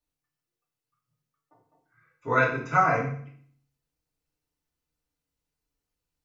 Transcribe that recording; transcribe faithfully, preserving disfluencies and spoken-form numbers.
For at the time